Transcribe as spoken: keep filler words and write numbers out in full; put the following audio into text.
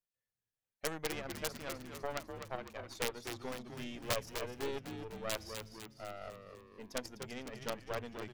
Everybody, I'm testing out a new format for the podcast, so this is going to be less edited, a little less uh, intense at the beginning. I jumped right into the